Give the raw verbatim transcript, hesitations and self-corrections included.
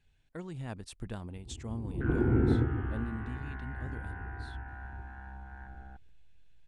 Early habits predominate strongly in dogs, and indeed in other animals.